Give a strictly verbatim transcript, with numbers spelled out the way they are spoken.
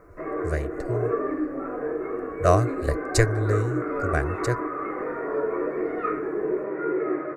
vậy thôi. Đó là chân lý của bản chất.